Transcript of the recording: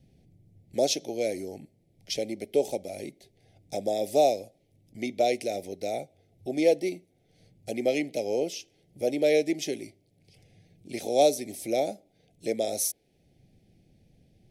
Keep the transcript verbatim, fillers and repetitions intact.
מה שקורה היום, כשאני בתוך הבית, המעבר מבית לעבודה הוא מיידי. אני מרים את הראש ואני עם הילדים שלי. לכאורה זה נפלא, למעשה